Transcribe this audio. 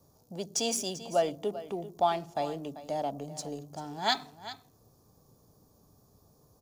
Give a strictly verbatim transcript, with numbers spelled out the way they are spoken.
which is equal to two point five liter அப்படின்னு சொல்லியிருக்காங்க.